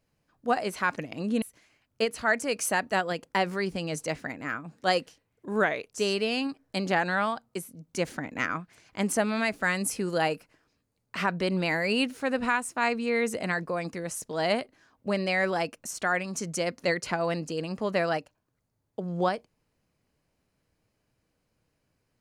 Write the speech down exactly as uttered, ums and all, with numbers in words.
what is happening? You know, it's hard to accept that like everything is different now. Like, right. Dating in general is different now. And some of my friends who like have been married for the past five years and are going through a split, when they're like starting to dip their toe in the dating pool, they're like, what